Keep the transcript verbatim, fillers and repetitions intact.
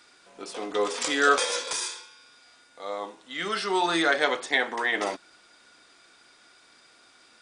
This one goes here. Um, usually I have a tambourine on.